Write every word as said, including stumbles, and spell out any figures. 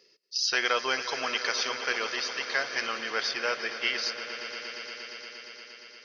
Se graduó en Comunicación Periodística en la Universidad de East.